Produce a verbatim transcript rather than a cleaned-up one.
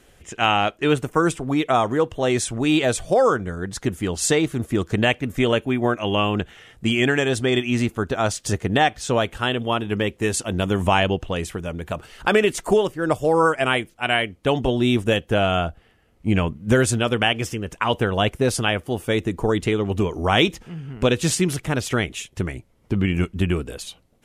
Uh, it was the first we, uh, real place we as horror nerds could feel safe and feel connected, feel like we weren't alone. The internet has made it easy for us to connect, so I kind of wanted to make this another viable place for them to come. I mean, it's cool if you're into horror, and I and I don't believe that, uh, you know, there's another magazine that's out there like this, and I have full faith that Corey Taylor will do it right, mm-hmm. but it just seems kind of strange to me to be to do with this.